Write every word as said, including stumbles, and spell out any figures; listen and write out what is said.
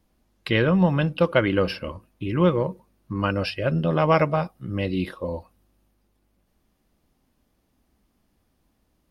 quedó un momento caviloso y luego, manoseando la barba, me dijo: